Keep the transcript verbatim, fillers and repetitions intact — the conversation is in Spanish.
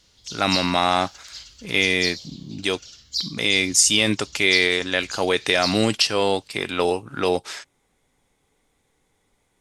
La mamá, eh, yo eh, siento que le alcahuetea mucho, que lo, lo